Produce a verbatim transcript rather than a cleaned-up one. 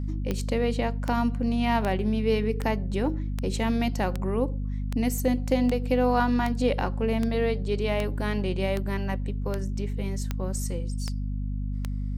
ekitebe kya kampuni y'abalimi b'ebikajjo ekya Meta Group ne ssettendekero w'amagye akulemberwa eggye lya Uganda erya Uganda People's Defence Forces.